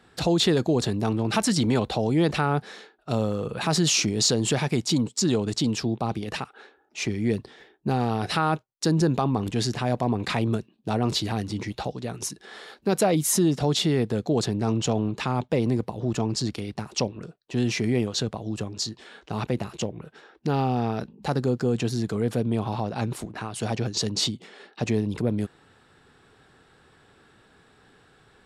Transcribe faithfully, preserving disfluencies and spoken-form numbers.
偷窃的过程当中，他自己没有偷，因为他呃他是学生，所以他可以进自由的进出巴别塔学院。那他真正帮忙就是他要帮忙开门，然后让其他人进去偷这样子。那在一次偷窃的过程当中，他被那个保护装置给打中了，就是学院有设保护装置，然后他被打中了。那他的哥哥就是葛瑞芬没有好好的安抚他，所以他就很生气，他觉得你根本没有